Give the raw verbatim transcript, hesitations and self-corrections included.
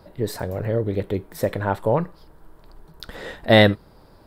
Just hang on here, we get the second half going. Um,